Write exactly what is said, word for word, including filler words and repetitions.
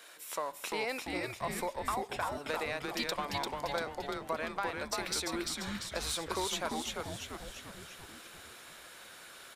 for klienten og få afklaret, hvad det er, de drømmer om, og hvordan vejen dertil kan se ud. Altså som coach har du